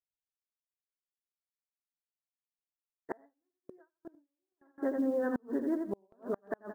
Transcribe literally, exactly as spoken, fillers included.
As meninas muito de boa, ela estava